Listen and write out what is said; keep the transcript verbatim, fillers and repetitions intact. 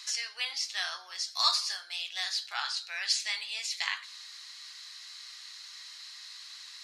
Mister Winslow was also made less prosperous than his factory.